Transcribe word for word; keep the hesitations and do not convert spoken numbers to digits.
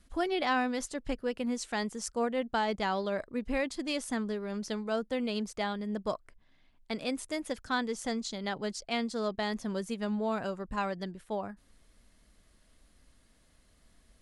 Pointed hour, Mister Pickwick and his friends, escorted by a Dowler, repaired to the assembly rooms and wrote their names down in the book, an instance of condescension at which Angelo Bantam was even more overpowered than before.